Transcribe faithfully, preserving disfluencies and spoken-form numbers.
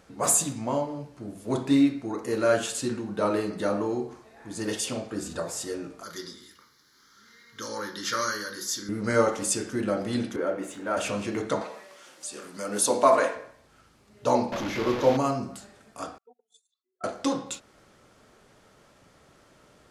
massivement pour voter pour El Hadj Cellou Dalein Diallo aux élections présidentielles à venir. D'ores et déjà, il y a des rumeurs qui circulent dans la ville que Abessila a changé de camp. Ces rumeurs ne sont pas vraies. Donc, je recommande à, à toutes